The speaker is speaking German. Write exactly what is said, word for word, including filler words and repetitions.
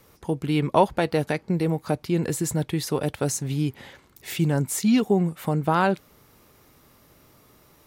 Problem. Auch bei direkten Demokratien ist es natürlich so etwas wie Finanzierung von Wahl